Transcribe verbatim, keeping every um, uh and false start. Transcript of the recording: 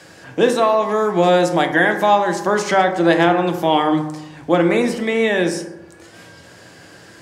This Oliver was my grandfather's first tractor they had on the farm. What it means to me is